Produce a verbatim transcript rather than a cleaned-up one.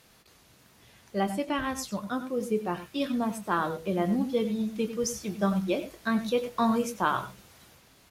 La séparation imposée par Irma Stahl et la non-viabilité possible d'Henriette inquiètent Henri Stahl.